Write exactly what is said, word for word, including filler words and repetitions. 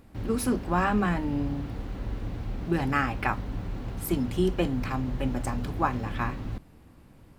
รู้สึกว่ามันเบื่อหน่ายกับสิ่งที่เป็นทำเป็นประจำทุกวันเหรอคะ